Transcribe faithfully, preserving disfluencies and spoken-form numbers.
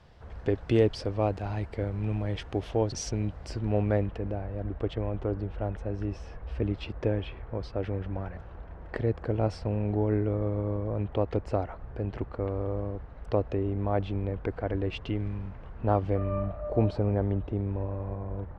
pe piept să vadă, hai că nu mai ești pufos. Sunt momente, da, iar după ce m-am întors din Franța a zis, felicitări, o să ajungi mare. Cred că lasă un gol uh, în toată țara, pentru că toate imaginile pe care le știm, n-avem cum să nu ne amintim uh,